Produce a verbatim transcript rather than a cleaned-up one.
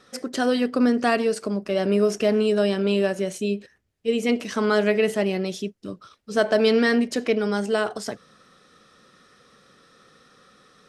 He escuchado yo comentarios como que de amigos que han ido y amigas y así, que dicen que jamás regresarían a Egipto. O sea, también me han dicho que nomás la, o sea,